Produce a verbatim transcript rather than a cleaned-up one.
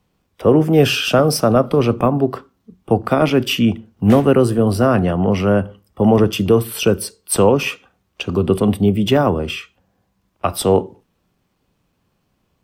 To również szansa na to, że Pan Bóg pokaże Ci nowe rozwiązania, może pomoże Ci dostrzec coś, czego dotąd nie widziałeś, a co